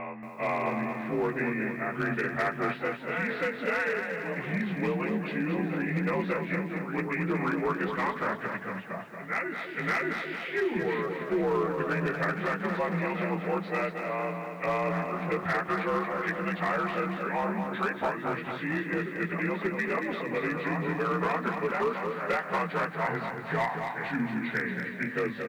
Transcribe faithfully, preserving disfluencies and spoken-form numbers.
Um, um, for the Green Bay Packers, he said today he's willing to, he knows that he would need to rework his contract if he comes back. And that is, and that is huge for the Green Bay Packers. That comes on heels of reports that um, um, the Packers are kicking the tires on trade partners to see if, if the deal could be done with somebody to move Aaron Rodgers. But first, that contract has got to change because